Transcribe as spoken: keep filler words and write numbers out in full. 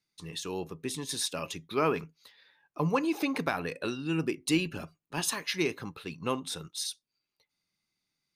business, or the business has started growing. And when you think about it a little bit deeper, that's actually a complete nonsense.